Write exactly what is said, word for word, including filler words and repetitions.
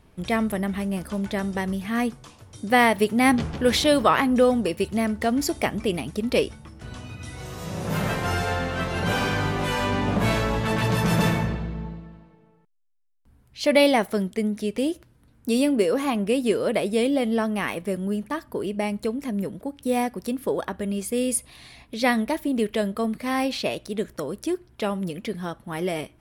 phần trăm vào năm hai nghìn không trăm ba mươi hai. Và Việt Nam, luật sư Võ An Đôn bị Việt Nam cấm xuất cảnh tị nạn chính trị. Sau đây là phần tin chi tiết. Những dân biểu hàng ghế giữa đã dấy lên lo ngại về nguyên tắc của Ủy ban chống tham nhũng quốc gia của chính phủ Albanese rằng các phiên điều trần công khai sẽ chỉ được tổ chức trong những trường hợp ngoại lệ.